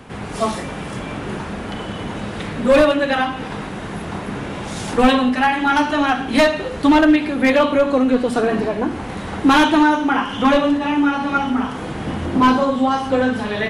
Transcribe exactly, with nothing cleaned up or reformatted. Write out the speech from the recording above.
Okay, डोळे बंद करा, डोळे बंद करा आणि मनातल्या मनात हे तुम्हाला मी वेगळा प्रयोग करून घेतो सगळ्यांच्याकडनं. मनातल्या मनात म्हणा, डोळे बंद करा आणि मनातल्या मनात म्हणा, माझा उजवा हात कडक झालेला आहे,